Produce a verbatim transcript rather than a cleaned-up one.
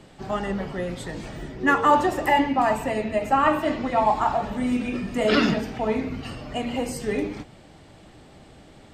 on immigration. Now, I'll just end by saying this. I think we are at a really dangerous point in history.